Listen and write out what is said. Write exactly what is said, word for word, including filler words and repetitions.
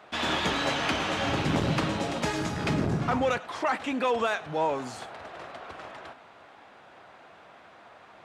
And what a cracking goal that was.